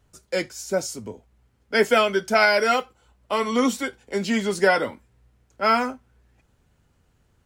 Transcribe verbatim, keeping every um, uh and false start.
accessible. They found it tied up, unloosed it, and Jesus got on it. Huh?